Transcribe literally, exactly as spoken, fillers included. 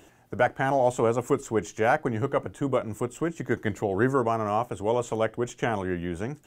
The back panel also has a foot switch jack. When you hook up a two button foot switch, you can control reverb on and off, as well as select which channel you're using.